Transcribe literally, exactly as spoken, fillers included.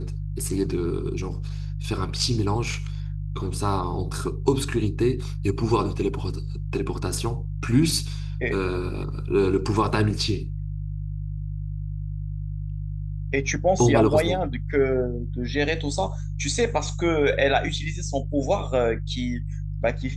essayer de genre faire un petit mélange comme ça entre obscurité et pouvoir de téléport- téléportation, plus Et, euh, le, le pouvoir d'amitié. et tu penses Bon, qu'il y a moyen malheureusement. de, que, de gérer tout ça? Tu sais, parce que elle a utilisé son pouvoir euh, qui, bah, qui